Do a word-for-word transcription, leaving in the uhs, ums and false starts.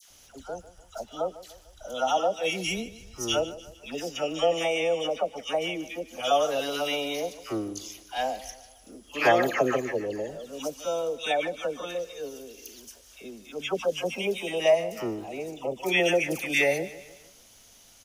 राहत ही सर म्हणजे संबंध नाहीये, कोणाचा कुठलाही विषय घरावर झालेला नाहीये. क्लायमेट कंट्रोल केलेलं आहे, मस्त क्लायमेट कंट्रोल योग्य पद्धतीने केलेलं आहे आणि भरपूर मेहनत घेतलेली आहे.